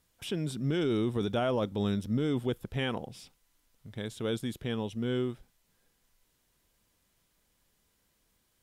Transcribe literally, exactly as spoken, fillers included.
Options move, or the dialog balloons move with the panels. Okay, so as these panels move,